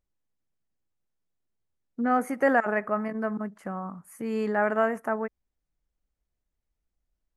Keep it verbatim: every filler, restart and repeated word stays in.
No, sí te la recomiendo mucho. Sí, la verdad está buena.